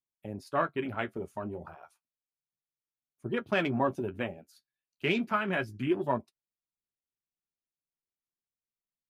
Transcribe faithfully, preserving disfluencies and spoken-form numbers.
and start getting hyped for the fun you'll have. Forget planning months in advance. Game Time has deals on